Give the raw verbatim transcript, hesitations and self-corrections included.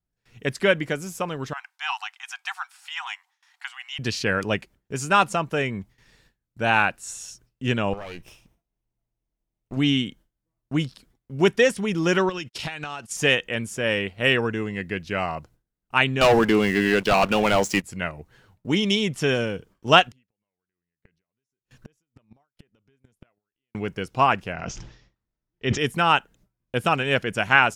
It's good because this is something we're trying to build. Like, it's a different feeling because we need to share it. Like, this is not something that's, you know, like, we, we, with this, we literally cannot sit and say, hey, we're doing a good job. I know we're doing a good job. No one else needs to know. We need to let people know. This is the market, the business that we're in with this podcast. It's, it's not, it's not an if, it's a has.